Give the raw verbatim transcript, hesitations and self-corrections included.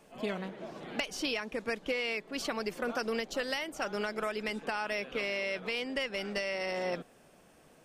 Beh sì, anche perché qui siamo di fronte ad un'eccellenza, ad un agroalimentare che vende, vende